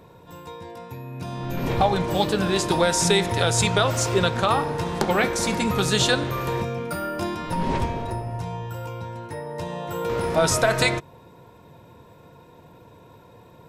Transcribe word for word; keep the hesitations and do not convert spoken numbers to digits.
How important it is to wear safety uh, seatbelts in a car, correct seating position, uh, static,